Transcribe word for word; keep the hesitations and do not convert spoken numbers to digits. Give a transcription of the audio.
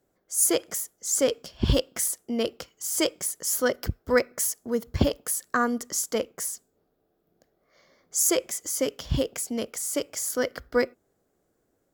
Six sick hicks nick six slick bricks with picks and sticks. Six sick hicks nick six slick bricks.